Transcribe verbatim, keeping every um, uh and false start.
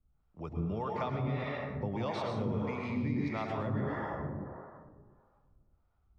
with more coming in, but we also know that B T V is not for everyone.